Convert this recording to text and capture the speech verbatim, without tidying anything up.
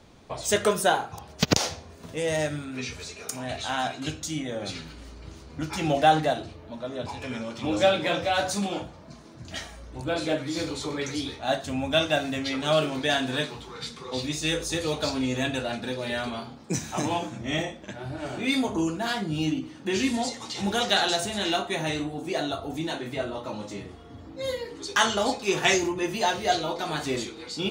C'est comme ça. Et euh, ouais, ah, le petit euh, le petit Mogalgal. Mogalgal, c'est comme Mogalgal Katsumo. Mogalgal biga de comédie. Ah, tu Mogalgal de min hawri mo be André. Obi c'est c'est do kamoni rendre André ko yama. Ah bon? Eh? Oui mo do na nyiri. Be wi mo Mogalgal alla sena la ko hayru ovi alla ovina be vi alla kamotere. Allah ke hayru be vi avi alla kamotere.